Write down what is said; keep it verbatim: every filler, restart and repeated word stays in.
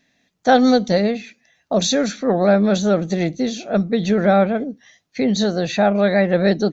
Tanmateix, els seus problemes d'artritis empitjoraren fins a deixar-la gairebé totalment.